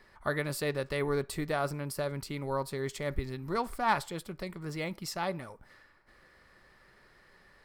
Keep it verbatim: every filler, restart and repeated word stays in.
are going to say that they were the two thousand seventeen World Series champions. And real fast, just to think of as Yankee side note,